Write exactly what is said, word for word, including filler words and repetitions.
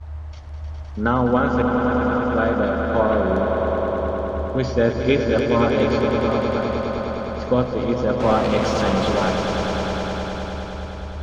Now once I apply the power rule, which says h to the power x is equal to e to the power x times y.